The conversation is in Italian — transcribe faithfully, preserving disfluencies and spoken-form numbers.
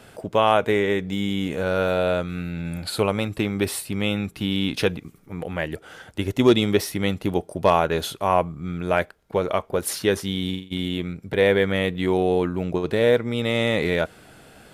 occupate di ehm, solamente investimenti, cioè di, o meglio, di che tipo di investimenti vi occupate a, like, a qualsiasi breve, medio, lungo termine e a